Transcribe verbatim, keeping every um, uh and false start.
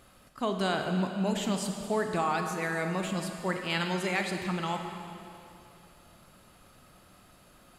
called uh, emotional support dogs. They're emotional support animals. They actually come in all